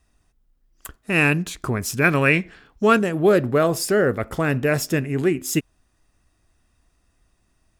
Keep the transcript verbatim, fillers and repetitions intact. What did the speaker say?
And, coincidentally, one that would well serve a clandestine elite seeking